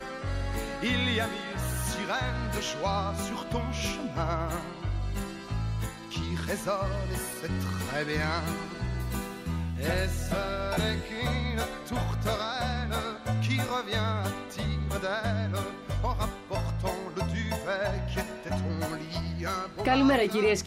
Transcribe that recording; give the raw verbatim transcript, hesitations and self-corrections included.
Il y a mille sirènes de joie sur ton chemin qui résonnent et c'est très bien. Et ce n'est qu'une tourterelle qui revient à tire d'aile en rapportant le duvet qui était ton lit. Καλημέρα κυρίες